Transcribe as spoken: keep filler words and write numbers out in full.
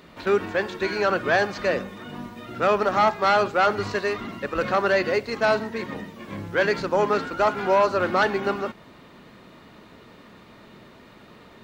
Include trench digging on a grand scale. Twelve and a half miles round the city, it will accommodate eighty thousand people. Relics of almost forgotten wars are reminding them that